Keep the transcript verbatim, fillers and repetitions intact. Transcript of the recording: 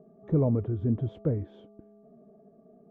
kilometers into space.